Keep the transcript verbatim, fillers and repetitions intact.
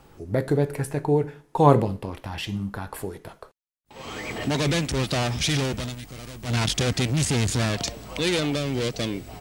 Bekövetkeztekor karbantartási munkák folytak. Maga bent volt a silóban, amikor a robbanás történt, mi észlelt? Igen, benn voltam.